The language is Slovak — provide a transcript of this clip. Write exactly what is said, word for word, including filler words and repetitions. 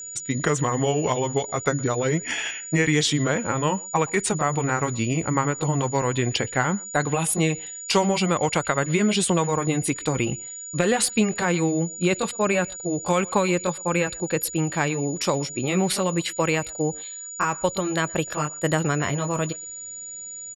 spínka s mamou, alebo a tak ďalej. Neriešime, áno. Ale keď sa bábo narodí a máme toho novorodenčeka, tak vlastne čo môžeme očakávať? Vieme, že sú novorodenci, ktorí veľa spínkajú, je to v poriadku, koľko je to v poriadku, keď spínkajú, čo už by nemuselo byť v poriadku. A potom napríklad, teda máme aj novorodenci,